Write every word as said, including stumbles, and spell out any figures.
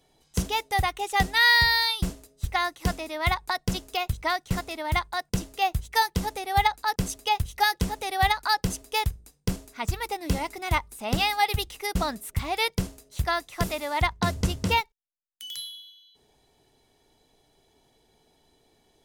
チケットだけじゃない。飛行機ホテルわらおっちけ、飛行機ホテルわらおっちけ、飛行機ホテルわらおっちけ、飛行機ホテルわらおっちけ。初めての予約ならせんえん割引クーポン使える。飛行機ホテルわらおっちけ。